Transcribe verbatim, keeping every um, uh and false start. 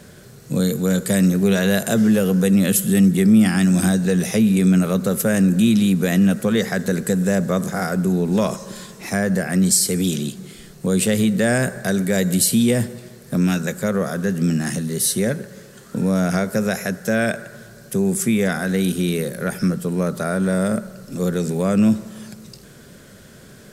وكان يقول ألا أبلغ بني أسد جميعا وهذا الحي من غطفان قيلي بأن طليحة الكذاب أضحى عدو الله حاد عن السبيل. وشهد القادسية كما ذكروا عدد من أهل السير، وهكذا حتى توفي عليه رحمة الله تعالى ورضوانه